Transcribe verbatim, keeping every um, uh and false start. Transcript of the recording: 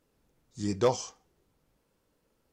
Jedoch